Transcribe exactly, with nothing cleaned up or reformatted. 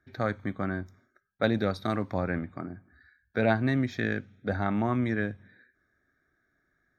تایپ میکنه ولی داستان رو پاره میکنه. برهنه میشه، به حمام میره،